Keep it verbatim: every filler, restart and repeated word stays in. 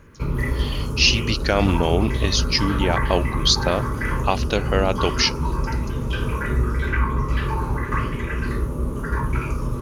She became known as Julia Augusta after her adoption.